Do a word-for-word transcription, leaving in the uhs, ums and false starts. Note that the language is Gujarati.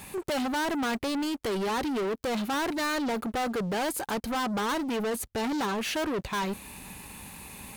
તહેવાર માટેની તૈયારીઓ તહેવારના લગભગ દસ અથવા બાર દિવસ પહેલા શરૂ થાય